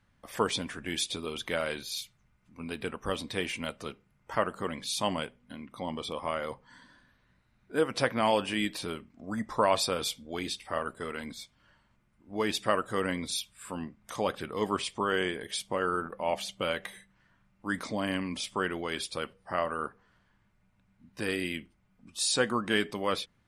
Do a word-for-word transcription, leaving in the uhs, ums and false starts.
first introduced to those guys when they did a presentation at the Powder Coating Summit in Columbus, Ohio. They have a technology to reprocess waste powder coatings. Waste powder coatings from collected overspray, expired, off-spec, reclaimed, spray-to-waste type powder. They segregate the waste,